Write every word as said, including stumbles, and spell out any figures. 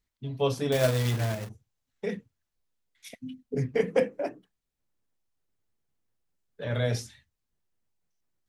Imposible de adivinar. Terrestre.